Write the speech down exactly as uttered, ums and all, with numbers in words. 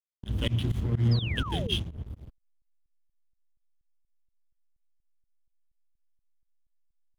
Thank you for your attention.